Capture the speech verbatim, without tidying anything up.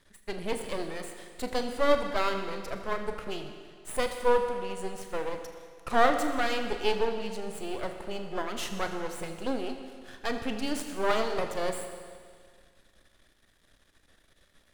in his illness to confer the government upon the Queen, set forth the reasons for it, called to mind the able regency of Queen Blanche, mother of Saint Louis, and produced royal letters